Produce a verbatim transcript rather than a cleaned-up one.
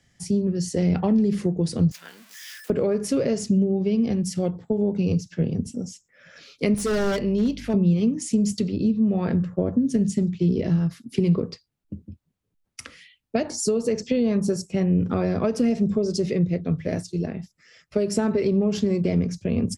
seen with uh, only focus on fun, but also as moving and thought-provoking experiences. And the need for meaning seems to be even more important than simply uh, feeling good. But those experiences can uh, also have a positive impact on players' real life. For example, emotional game experience